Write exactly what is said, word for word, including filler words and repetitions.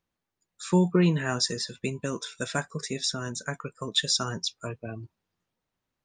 Four greenhouses have been built for the Faculty of Science Agriculture Science Programme.